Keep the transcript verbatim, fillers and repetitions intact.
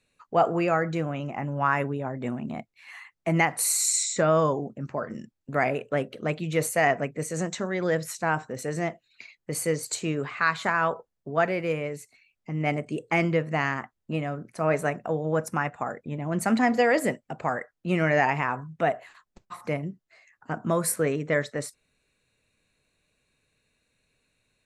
what we are doing and why we are doing it. And that's so important, right? Like, like you just said, like, this isn't to relive stuff. This isn't, this is to hash out what it is. And then at the end of that, you know, it's always like, oh, well, what's my part? You know, and sometimes there isn't a part, you know, that I have, but often, uh, mostly there's this